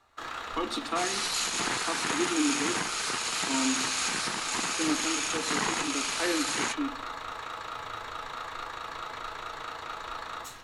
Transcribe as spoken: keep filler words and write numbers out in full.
Heutzutage fast jedem im Weg und ich finde, man kann sich das so gut unterteilen zwischen